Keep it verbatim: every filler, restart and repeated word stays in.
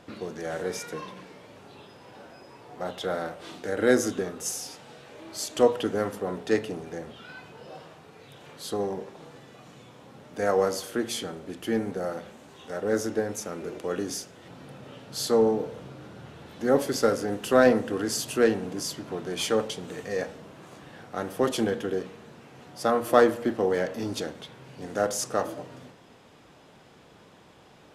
or they are arrested. But uh, the residents stopped them from taking them. So there was friction between the, the residents and the police. So the officers, in trying to restrain these people, they shot in the air. Unfortunately, some five people were injured in that scuffle.